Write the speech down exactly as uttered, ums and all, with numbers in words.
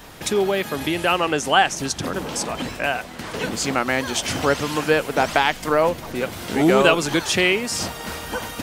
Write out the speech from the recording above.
Two away from being down on his last, his tournament stock like that. You see my man just trip him a bit with that back throw. Yep. Ooh, go. That was a good chase.